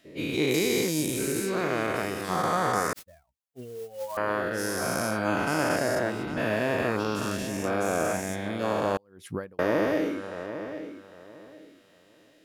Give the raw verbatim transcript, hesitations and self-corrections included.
right away.